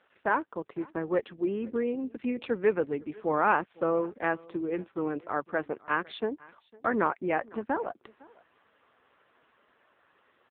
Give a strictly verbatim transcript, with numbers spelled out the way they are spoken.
faculties by which we bring the future vividly before us so as to influence our present action are not yet developed.